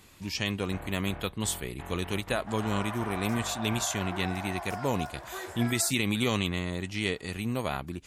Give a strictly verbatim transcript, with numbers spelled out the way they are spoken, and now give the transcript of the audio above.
Riducendo l'inquinamento atmosferico, le autorità vogliono ridurre le emissioni di anidride carbonica, investire milioni in energie rinnovabili